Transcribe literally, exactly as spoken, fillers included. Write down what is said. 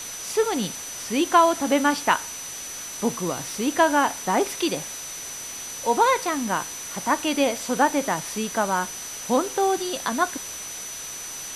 すぐにスイカを食べました。僕はスイカが大好きです。おばあちゃんが畑で育てたスイカは本当に甘く